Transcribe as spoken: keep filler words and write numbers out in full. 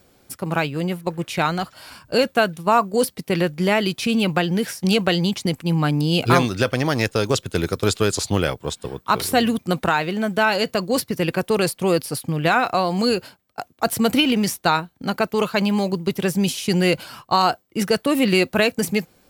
районе в Богучанах. Это два госпиталя для лечения больных с внебольничной пневмонией. Лен, а... Для понимания, это госпитали, которые строятся с нуля. Просто вот... Абсолютно правильно, да. Это госпитали, которые строятся с нуля. Мы отсмотрели места, на которых они могут быть размещены, изготовили проектно-сметную